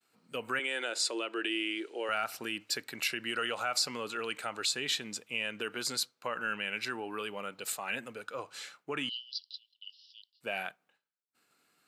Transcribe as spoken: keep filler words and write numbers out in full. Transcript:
they'll bring in a celebrity or athlete to contribute, or you'll have some of those early conversations and their business partner or manager will really want to define it. And they'll be like, oh, what do you as a company think that